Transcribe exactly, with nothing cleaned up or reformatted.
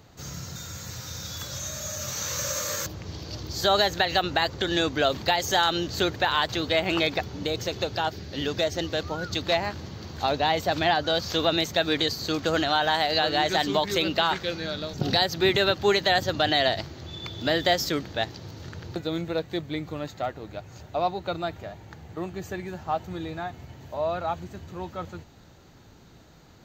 So guys welcome back to new blog. Guys हम shoot पे आ चुके हैं, देख सकते हो काफ़ी लोकेशन पे पहुंच चुके हैं। और गाइस अब मेरा दोस्त सुबह में इसका वीडियो शूट होने वाला है गाइस अनबॉक्सिंग का। गाइस वीडियो में पूरी तरह से बने रहे, मिलते हैं शूट पे। ज़मीन पे रखते ब्लिंक होना स्टार्ट हो गया। अब आपको करना क्या है, ड्रोन को इस तरीके से हाथ में लेना है और आप इसे थ्रो कर सकते